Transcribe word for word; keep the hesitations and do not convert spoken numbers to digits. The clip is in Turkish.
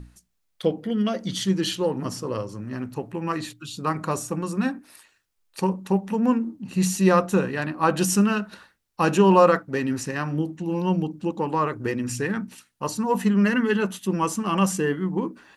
toplumla içli dışlı olması lazım. Yani toplumla içli dışlıdan kastımız ne? To- toplumun hissiyatı, yani acısını acı olarak benimseyen, mutluluğunu mutluluk olarak benimseyen, aslında o filmlerin böyle tutulmasının ana sebebi bu.